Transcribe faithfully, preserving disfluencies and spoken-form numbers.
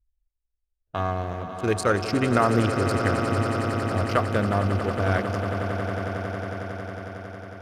Uh, so they started shooting non-lethals apparently, uh, shotgun non-lethal bags.